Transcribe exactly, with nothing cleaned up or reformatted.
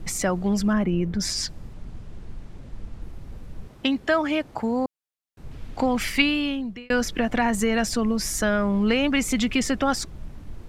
se alguns maridos. Então recue, confie em Deus para trazer a solução. Lembre-se de que situações